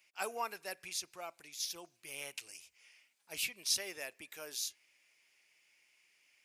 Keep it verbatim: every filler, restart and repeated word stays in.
I wanted that piece of property so badly. I shouldn't say that because